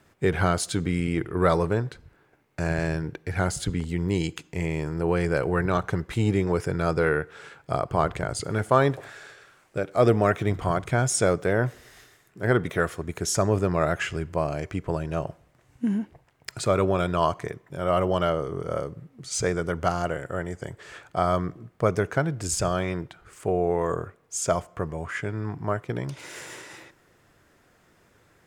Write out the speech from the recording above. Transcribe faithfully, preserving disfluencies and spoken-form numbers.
It has to be relevant, and it has to be unique in the way that we're not competing with another uh, podcast. And I find that other marketing podcasts out there, I got to be careful because some of them are actually by people I know. Mm-hmm. So I don't want to knock it. I don't want to uh, say that they're bad or, or anything. Um, but they're kind of designed for self-promotion marketing.